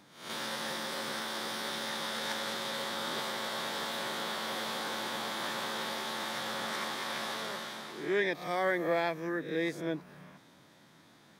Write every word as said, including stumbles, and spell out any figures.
Doing a tar and gravel replacement.